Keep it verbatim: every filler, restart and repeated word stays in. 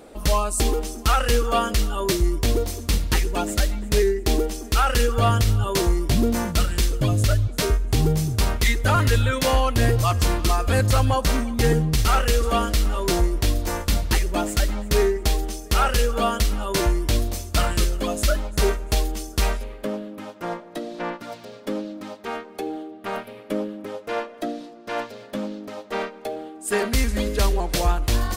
Everyone away, I was away. Everyone away, I was away. It only one, but my better my food. Everyone away, I was away. Everyone away, I was away. Say me we jam one,